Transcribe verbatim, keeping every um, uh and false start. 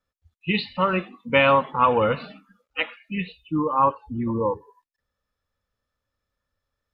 Historic bell towers exist throughout Europe.